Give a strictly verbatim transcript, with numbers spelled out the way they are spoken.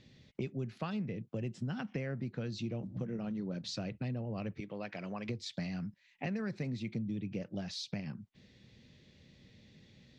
it would find it, but it's not there because you don't put it on your website. And I know a lot of people like, I don't want to get spam. And there are things you can do to get less spam.